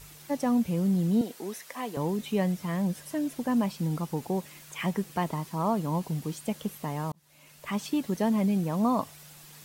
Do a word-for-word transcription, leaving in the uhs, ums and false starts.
서정 배우님이 오스카 여우주연상 수상 소감하시는 거 보고 자극받아서 영어 공부 시작했어요. 다시 도전하는 영어.